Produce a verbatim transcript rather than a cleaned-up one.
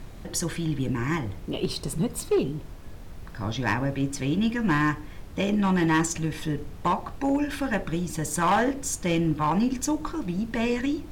So viel wie Mehl. Ja, ist das nicht zu viel? Du kannst ja auch ein bisschen weniger nehmen. Dann noch einen Esslöffel Backpulver, eine Prise Salz, dann Vanillezucker, Weinbeere,